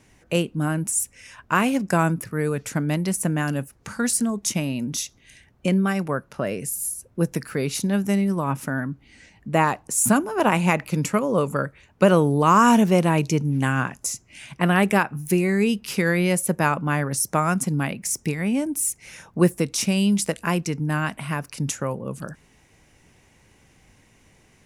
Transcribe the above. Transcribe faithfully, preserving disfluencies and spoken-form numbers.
eight months, I have gone through a tremendous amount of personal change in my workplace with the creation of the new law firm, that some of it I had control over, but a lot of it I did not. And I got very curious about my response and my experience with the change that I did not have control over.